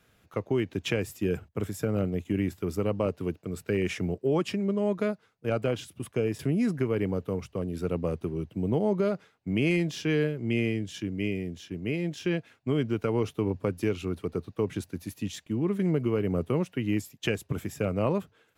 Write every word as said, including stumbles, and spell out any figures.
какой-то части профессиональных юристов зарабатывать по-настоящему очень много, а дальше, спускаясь вниз, говорим о том, что они зарабатывают много, меньше, меньше, меньше, меньше. Ну и для того, чтобы поддерживать вот этот общий статистический уровень, мы говорим о том, что есть часть профессионалов,